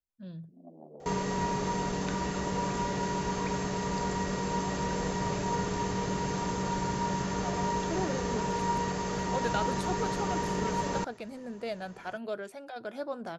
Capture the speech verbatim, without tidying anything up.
응. 어, 근데 나도 처음에 처음에 그걸 생각하긴 했는데 난 다른 거를 생각을 해본다면